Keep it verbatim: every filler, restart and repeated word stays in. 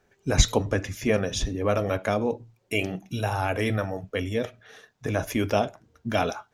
Las competiciones se llevaron a cabo en la Arena Montpellier de la ciudad gala.